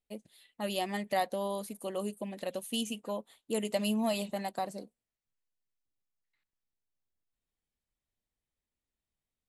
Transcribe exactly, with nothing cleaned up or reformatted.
había maltrato psicológico, maltrato físico, y ahorita mismo ella está en la cárcel.